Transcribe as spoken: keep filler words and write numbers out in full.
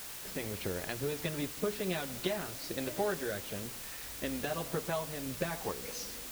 extinguisher, and so he's going to be pushing out gas in the forward direction, and that'll propel him backwards.